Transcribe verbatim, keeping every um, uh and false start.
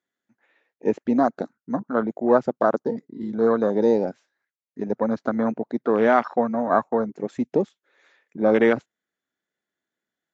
espinaca, ¿no? La licúas aparte y luego le agregas. Y le pones también un poquito de ajo, ¿no? Ajo en trocitos. Le agregas